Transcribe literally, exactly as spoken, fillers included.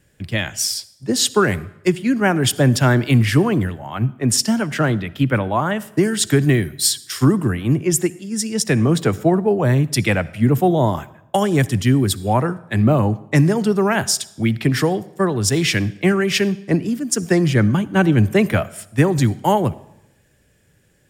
Podcasts. This spring, if you'd rather spend time enjoying your lawn instead of trying to keep it alive, there's good news. TruGreen is the easiest and most affordable way to get a beautiful lawn. All you have to do is water and mow, and they'll do the rest. Weed control, fertilization, aeration, and even some things you might not even think of. They'll do all of it.